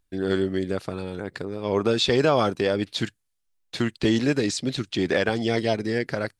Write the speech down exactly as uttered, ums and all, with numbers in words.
ölümüyle falan alakalı. Orada şey de vardı ya, bir Türk Türk değildi de ismi Türkçeydi. Eren Yager diye karakter